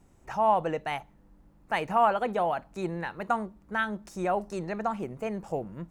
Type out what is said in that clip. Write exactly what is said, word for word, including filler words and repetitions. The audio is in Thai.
ท่อไปเลยไปใส่ท่อแล้วก็หยอดกินอ่ะไม่ต้องนั่งเคี้ยวกินไม่ต้องเห็นเส้นผม